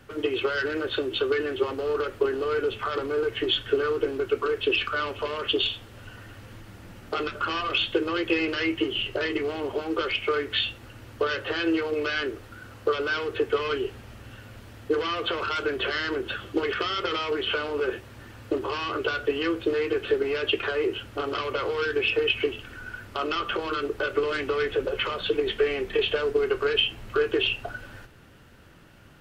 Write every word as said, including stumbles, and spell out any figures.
These were innocent civilians were murdered by loyalist paramilitaries colluding with the British Crown Forces. And of course, the nineteen eighty eighty-one hunger strikes, where ten young men were allowed to die. You also had internment. My father always found it important that the youth needed to be educated and know their Irish history and not turn a blind eye to the atrocities being dished out by the British.